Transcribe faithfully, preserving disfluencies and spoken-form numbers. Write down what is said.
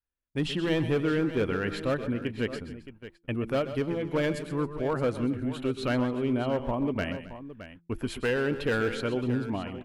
Then she ran hither and thither, a stark naked vixen, and without giving a glance to her poor husband, who stood silently now upon the bank, with despair and terror settled in his mind,